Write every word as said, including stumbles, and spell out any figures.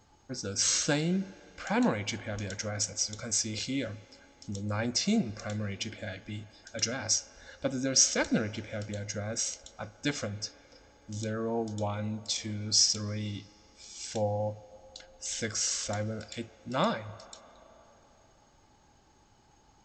with the same primary G P I B address as you can see here, the nineteen primary G P I B address, but their secondary G P I B address are different. zero, one, two, three, four, six, seven, eight, nine.